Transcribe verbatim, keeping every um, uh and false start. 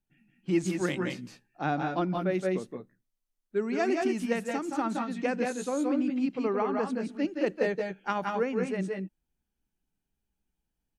his, his friend, friend um, um, on, on Facebook. Facebook. The reality, the reality is that, that sometimes, sometimes we gather so, so many people around us, we think that they're, they're our friends, friends and, and